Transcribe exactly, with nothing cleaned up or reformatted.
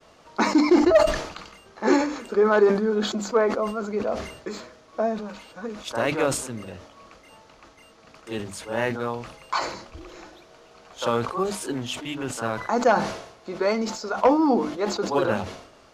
Dreh mal den lyrischen Swag auf, was geht ab? Alter, Scheiße. Steige aus dem Bett. Dreh den Swag auf. Schau kurz in den Spiegel, sag. Alter, wir bellen nicht zusammen. Oh, jetzt wird's Bruder.